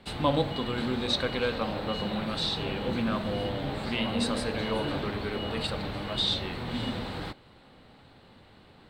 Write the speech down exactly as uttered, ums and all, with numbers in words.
まあ、もっとドリブルで仕掛けられたのだと思いますし、オビナもフリーにさせるようなドリブルもできたと思いますし。